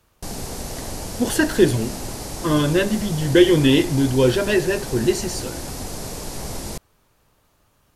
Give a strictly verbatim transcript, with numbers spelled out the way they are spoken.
Pour cette raison, un individu bâillonné ne doit jamais être laissé seul.